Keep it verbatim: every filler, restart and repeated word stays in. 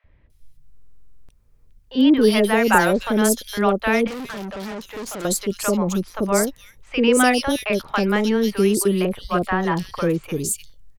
ই দুহেজাৰ বাৰ চনত ৰটাৰডেম আন্তঃৰাষ্ট্ৰীয় চলচ্চিত্ৰ মহোৎসৱৰ চিনেমাৰ্টত এক সন্মানীয় জুৰি উল্লেখ বঁটা লাভ কৰিছিল।